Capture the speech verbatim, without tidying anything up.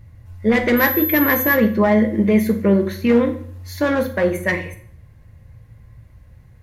La temática más habitual de su producción son los paisajes.